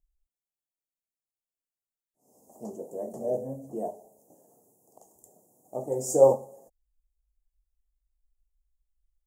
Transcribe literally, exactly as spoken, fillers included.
hinge up there. I can, mm-hmm. Yeah. Okay, so